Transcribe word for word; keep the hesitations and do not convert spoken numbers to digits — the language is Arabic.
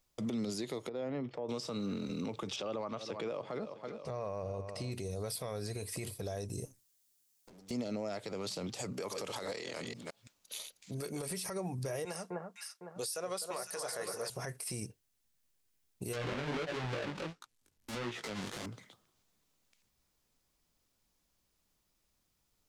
بتحب المزيكا وكده يعني، بتقعد مثلا ممكن تشغلها مع نفسك كده او حاجه؟ اه كتير يعني، بسمع مزيكا كتير في العادي يعني. اديني انواع كده مثلا، بتحب اكتر حاجه ايه يعني؟ ب- مفيش حاجة بعينها، بس أنا بسمع كذا حاجة، بسمع حاجات كتير يعني. انا دلوقتي لما انت ماشي، كمل كمل.